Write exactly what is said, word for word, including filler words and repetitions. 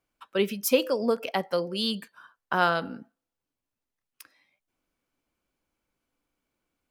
But if you take a look at the league, um,